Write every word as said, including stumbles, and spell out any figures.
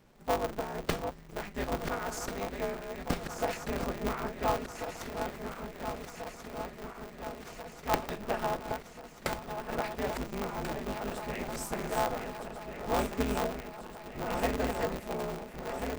دور بعد راح تاخد مع السبيكر، راح تاخد مع الكايس، كارت الذهب، راح تاخد مع الفلوس تعيد السيارة، وهي كلها مع هيدا التليفون.